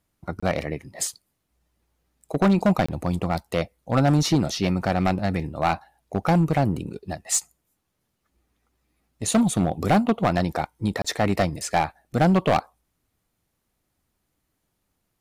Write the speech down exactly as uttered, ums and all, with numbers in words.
額が得られるんです。ここに今回のポイントがあって、オロナミン C の シーエム から学べるのは五感ブランディングなんです。で、そもそもブランドとは何かに立ち返りたいんですが、ブランドとは